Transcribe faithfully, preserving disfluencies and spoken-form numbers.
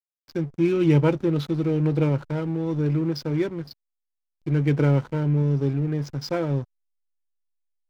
sentido, y aparte nosotros no trabajamos de lunes a viernes, sino que trabajamos de lunes a sábado.